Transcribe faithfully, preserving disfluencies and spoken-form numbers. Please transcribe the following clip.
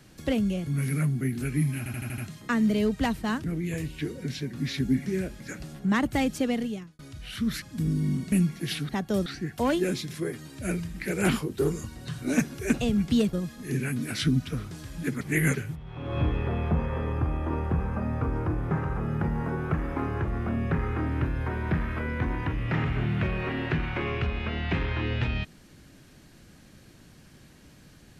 Prenger. Una gran bailarina. Andreu Plaza. No había hecho el servicio militar. Marta Echeverría. Sus mentes, sus... todo. Hoy ya se fue al carajo todo. Empiezo. Eran asuntos de Barnegar.